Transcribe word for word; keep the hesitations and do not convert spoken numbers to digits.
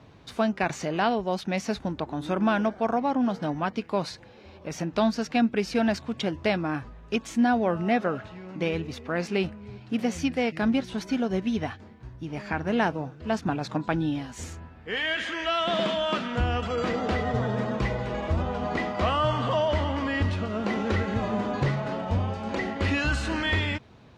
Fue encarcelado dos meses junto con su hermano por robar unos neumáticos. Es entonces que en prisión escucha el tema It's Now or Never de Elvis Presley y decide cambiar su estilo de vida y dejar de lado las malas compañías. It's now or never. Come hold me tight. Kiss me.